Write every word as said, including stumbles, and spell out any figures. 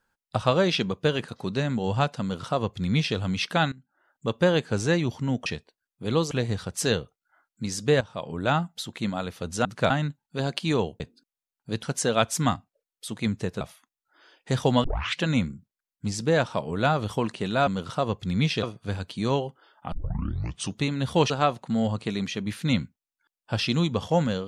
אחרי שבפרק הקודם רוהט המרחב הפנימי של המשכן, בפרק הזה יוכנו קשת, ולא זלה החצר, מזבח העולה, פסוקים א' עד ז' קין, והכיור, ואת חצר עצמה, פסוקים ת' א'. החומרים משתנים, מזבח העולה וכל כלה המרחב הפנימי של והכיור, צופים נחוש זהב כמו הכלים שבפנים. השינוי בחומר